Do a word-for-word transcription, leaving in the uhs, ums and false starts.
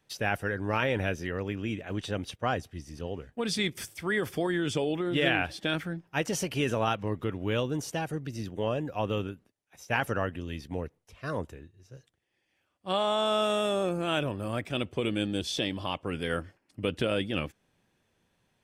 Stafford, and Ryan has the early lead, which I'm surprised because he's older. What is he, three or four years older yeah. than Stafford? I just think he has a lot more goodwill than Stafford because he's won, although the, Stafford arguably is more talented, is it? Uh, I don't know. I kind of put him in this same hopper there. But, uh, you know,